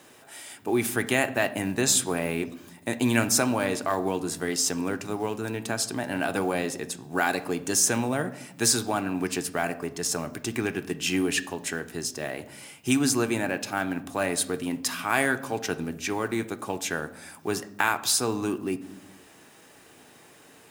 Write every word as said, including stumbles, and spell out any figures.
But we forget that in this way, and, and you know, in some ways our world is very similar to the world of the New Testament, and in other ways it's radically dissimilar. This is one in which it's radically dissimilar, particularly to the Jewish culture of his day. He was living at a time and place where the entire culture, the majority of the culture, was absolutely